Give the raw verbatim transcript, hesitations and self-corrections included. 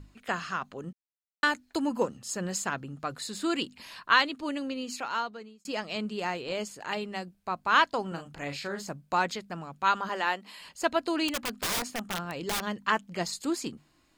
kahapon at tumugon sa nasabing pagsusuri. Ani po ng Ministro Albanese, ang N D I S ay nagpapatong ng pressure sa budget ng mga pamahalaan sa patuloy na pagtaas ng pangangailangan at gastusin